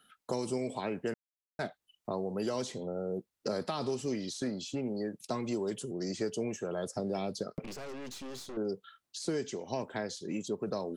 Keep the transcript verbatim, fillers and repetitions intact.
高中华语辩论赛啊，我们邀请了呃大多数以是以悉尼当地为主的一些中学来参加。这样比赛的日期是四月九号开始，一直会到五